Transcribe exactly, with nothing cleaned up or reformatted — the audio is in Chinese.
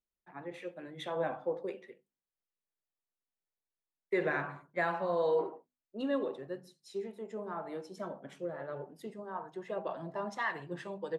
然后就是可能就稍微往后退一退。对吧？然后因为我觉得其实最重要的，尤其像我们出来了，我们最重要的就是要保证当下的一个生活的